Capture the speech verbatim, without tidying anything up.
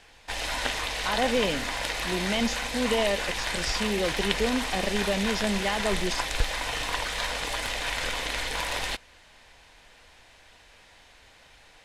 Ara bé, l'immens poder expressiu del tríton arriba més enllà del disc.